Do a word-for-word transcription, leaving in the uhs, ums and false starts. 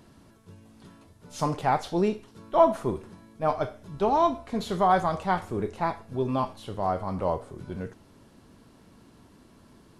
Some cats will eat dog food. Now, a dog can survive on cat food. A cat will not survive on dog food.